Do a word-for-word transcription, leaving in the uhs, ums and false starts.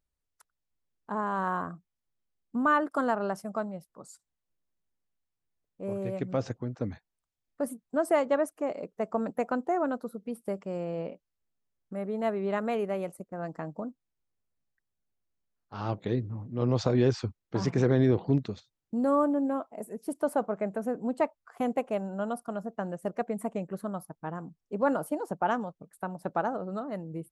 uh, mal con la relación con mi esposo. ¿Por qué? Eh, ¿Qué pasa? Cuéntame. Pues no sé, ya ves que te, te conté, bueno, tú supiste que me vine a vivir a Mérida y él se quedó en Cancún. Ah, ok, no, no, no sabía eso. Pensé ah. que se habían ido juntos. No, no, no, es, es chistoso porque entonces mucha gente que no nos conoce tan de cerca piensa que incluso nos separamos. Y bueno, sí nos separamos porque estamos separados, ¿no? En,